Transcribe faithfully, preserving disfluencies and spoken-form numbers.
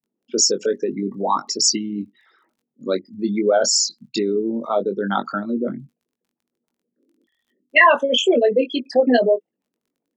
specific that you would want to see like the U S do uh, that they're not currently doing? Yeah, for sure. Like they keep talking about